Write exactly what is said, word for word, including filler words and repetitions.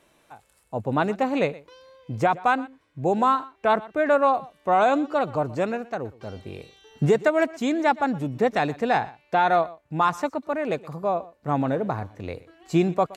अपमानित हेले जापान बोमा टर्पेडोर प्रलयंकर गर्जन तार उत्तर दिए। जेतेबेले चीन जापान युद्ध चली तार मासक पर लेखक भ्रमण बाहर चीन पक्ष